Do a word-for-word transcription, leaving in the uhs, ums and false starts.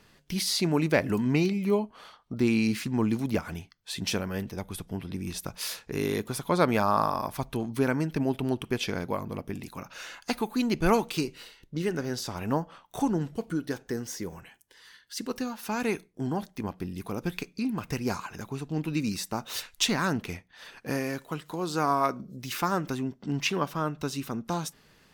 altissimo livello, meglio dei film hollywoodiani, sinceramente, da questo punto di vista, e questa cosa mi ha fatto veramente molto molto piacere guardando la pellicola. Ecco quindi però che mi viene da pensare, no? Con un po' più di attenzione si poteva fare un'ottima pellicola, perché il materiale da questo punto di vista c'è anche eh, qualcosa di fantasy, un, un cinema fantasy fantastico.